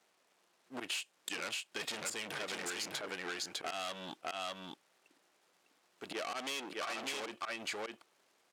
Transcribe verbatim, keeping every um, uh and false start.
which you know they didn't seem to have any reason to have any reason to. Um, um, but yeah, I mean, yeah, I enjoyed I enjoyed